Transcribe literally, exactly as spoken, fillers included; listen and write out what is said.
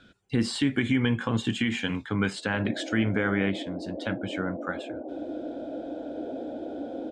His superhuman constitution can withstand extreme variations in temperature and pressure.